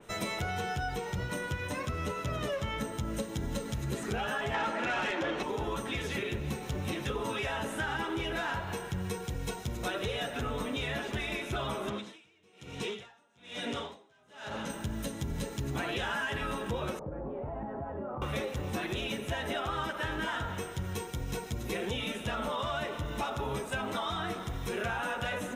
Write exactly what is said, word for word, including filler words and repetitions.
С края край мой путь лежит, иду я сам не рад. По ветру нежный сон звучит, и я взгляну назад. Моя любовь звонит, зовет она. Вернись домой, побудь со мной, радость.